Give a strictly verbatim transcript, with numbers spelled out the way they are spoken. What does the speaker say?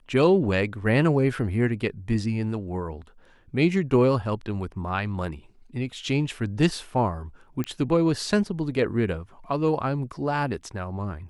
Joe Wegg ran away from here to get busy in the world. Major Doyle helped him with my money in exchange for this farm, which the boy was sensible to get rid of, although I'm glad it's now mine.